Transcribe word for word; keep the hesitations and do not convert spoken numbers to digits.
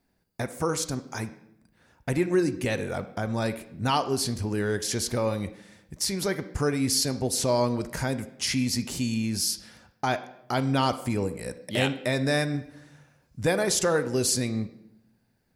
at first I'm, I I didn't really get it. I'm, I'm like not listening to lyrics, just going, it seems like a pretty simple song with kind of cheesy keys. I, I'm not feeling it. Yeah. And and then then I started listening